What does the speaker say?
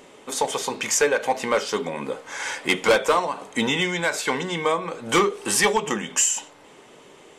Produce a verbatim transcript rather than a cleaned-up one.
neuf cent soixante pixels à trente images secondes et peut atteindre une illumination minimum de zéro de luxe.